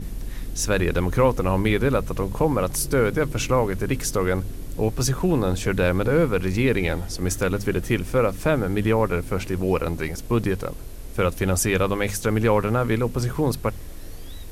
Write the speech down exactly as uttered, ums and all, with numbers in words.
Sverigedemokraterna har meddelat att de kommer att stödja förslaget i riksdagen och oppositionen kör därmed över regeringen som istället ville tillföra fem miljarder först i vårändringsbudgeten. För att finansiera de extra miljarderna vill oppositionspartiet